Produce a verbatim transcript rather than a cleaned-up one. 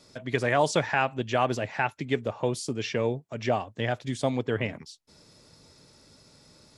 because I also have the job is I have to give the hosts of the show a job. They have to do something with their hands.